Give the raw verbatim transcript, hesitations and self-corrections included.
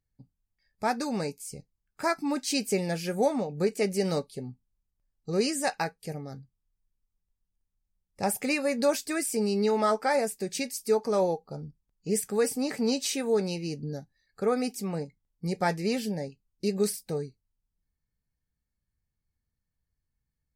Подумайте, как мучительно живому быть одиноким. Луиза Аккерман. Тоскливый дождь осени, не умолкая, стучит в стекла окон, и сквозь них ничего не видно, кроме тьмы, неподвижной и густой.